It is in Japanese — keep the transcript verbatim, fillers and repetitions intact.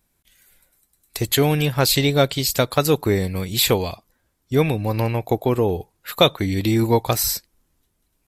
手帳に走り書きした家族への遺書は、読む者の心を深く揺り動かす。